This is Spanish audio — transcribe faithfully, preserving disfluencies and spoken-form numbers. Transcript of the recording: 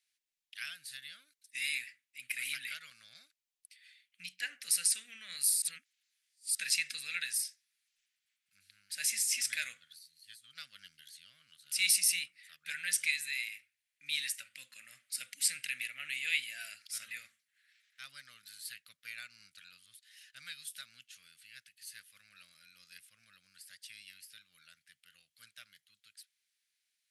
Ah, ¿en serio? Sí, increíble. Está caro, ¿no? Ni tanto, o sea, son unos son trescientos dólares. Uh-huh. O sea, sí, sí es una caro. Sí, es una buena inversión, o sea. Sí, sí, sí, pero no es que es de miles tampoco, ¿no? O sea, puse entre mi hermano y yo y ya claro. Salió. Ah, bueno, se cooperan entre los dos. A mí me gusta mucho, eh. Fíjate que ese de Fórmula, lo de Fórmula uno está chido y ya viste el volante, pero cuéntame tú tu experiencia.